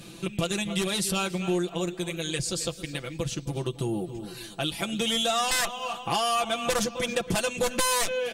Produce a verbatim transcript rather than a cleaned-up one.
പതിനഞ്ച് വയസ്സാകുമ്പോൾ അവർക്ക് നിങ്ങൾ എസ് എസ് എഫിന്റെ മെമ്പർഷിപ്പ് കൊടുത്തു. അൽഹംദുലില്ലാഹ്, ആ മെമ്പർഷിപ്പിന്റെ ഫലം കൊണ്ട്